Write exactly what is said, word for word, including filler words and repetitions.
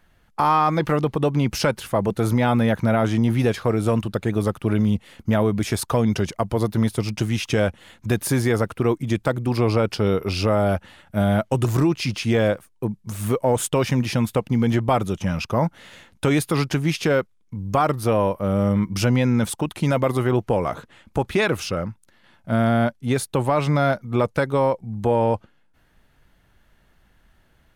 a najprawdopodobniej przetrwa, bo te zmiany jak na razie nie widać horyzontu takiego, za którymi miałyby się skończyć, a poza tym jest to rzeczywiście decyzja, za którą idzie tak dużo rzeczy, że e, odwrócić je w, w, o sto osiemdziesiąt stopni będzie bardzo ciężko. To jest to rzeczywiście bardzo e, brzemienne w skutki na bardzo wielu polach. Po pierwsze, e, jest to ważne dlatego, bo